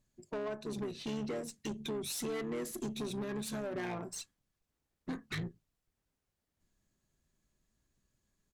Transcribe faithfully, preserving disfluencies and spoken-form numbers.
a tus mejillas y tus sienes y tus manos adoradas.